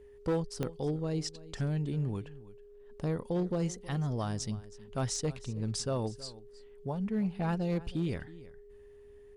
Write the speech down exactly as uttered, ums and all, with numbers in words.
Thoughts are always turned inward. They are always analyzing, dissecting themselves, wondering how they appear.